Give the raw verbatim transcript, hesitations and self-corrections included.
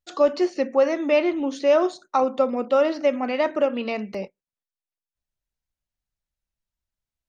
Estos coches se pueden ver en museos automotores de manera prominente.